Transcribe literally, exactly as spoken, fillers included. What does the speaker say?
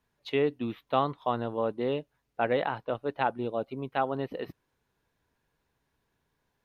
چه دوستان، خانواده برای اهداف تبلیغاتی میتوانست